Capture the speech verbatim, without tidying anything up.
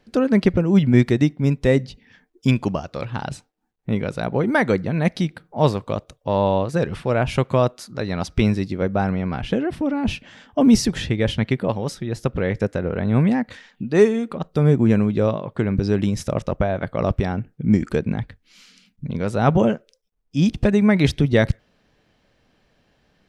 Tulajdonképpen úgy működik, mint egy inkubátorház. Igazából, hogy megadja nekik azokat az erőforrásokat, legyen az pénzügyi vagy bármilyen más erőforrás, ami szükséges nekik ahhoz, hogy ezt a projektet előre nyomják, de ők attól még ugyanúgy a, a különböző lean startup elvek alapján működnek. Igazából így pedig meg is tudják